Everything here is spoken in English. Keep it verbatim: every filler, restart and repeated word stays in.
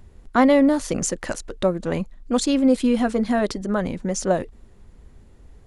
"I know nothing," said Cuthbert doggedly, "not even if you have inherited the money of Miss Loach."